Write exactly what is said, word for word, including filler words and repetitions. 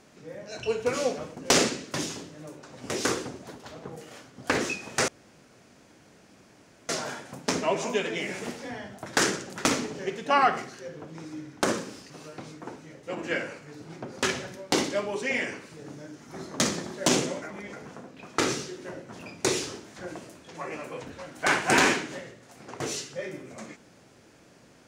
Don't shoot that again. Hit the target. Double jab. Elbows in. Ha ha.